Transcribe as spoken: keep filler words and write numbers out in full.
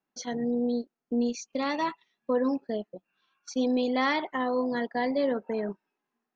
es administrada por un jefe, similar a un alcalde europeo.